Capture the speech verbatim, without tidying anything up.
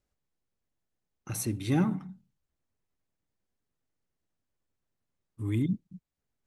assez bien. Oui.